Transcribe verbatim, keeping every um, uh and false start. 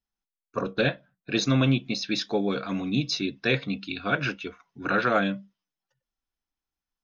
Проте, різноманітність військової амуніції, техніки і гаджетів вражає.